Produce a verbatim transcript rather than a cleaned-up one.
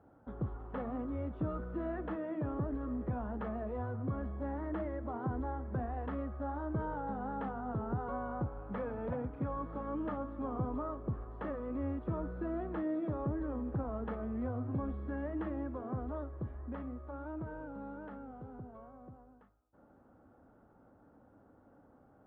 Seni çok seviyorum, kader yazmış seni bana, beni sana. Gerek yok anlatmama, seni çok seviyorum, kader yazmış seni bana, beni sana.